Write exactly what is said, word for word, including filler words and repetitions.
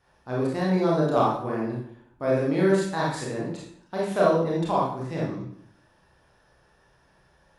I was standing on the dock when, by the merest accident, I fell in talk with him.